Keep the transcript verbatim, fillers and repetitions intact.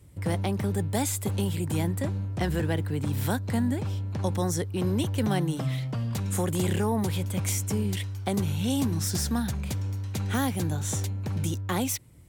We enkel de beste ingrediënten en verwerken we die vakkundig op onze unieke manier. Voor die romige textuur en hemelse smaak. Häagen-Dazs, die ijs...